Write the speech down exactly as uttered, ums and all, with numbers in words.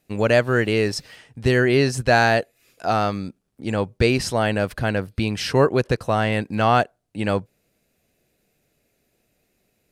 whatever it is, there is that, um, you know, baseline of kind of being short with the client, not, you know,